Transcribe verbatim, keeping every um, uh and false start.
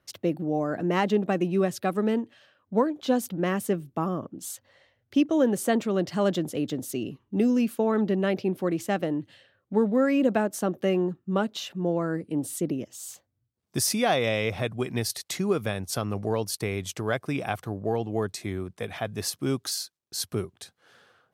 big war imagined by the U S government weren't just massive bombs. People in the Central Intelligence Agency, newly formed in nineteen forty-seven, were worried about something much more insidious. The C I A had witnessed two events on the world stage directly after World War Two that had the spooks spooked.